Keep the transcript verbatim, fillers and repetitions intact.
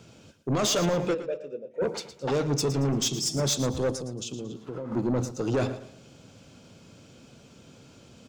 ומה שאמר פרק בת הדמקות, תרי"ג מצוות אמון משה ושימה, שמע תורה צווה משה בגימטריה.